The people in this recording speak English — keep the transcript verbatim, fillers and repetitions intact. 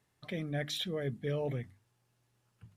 Walking next to a building.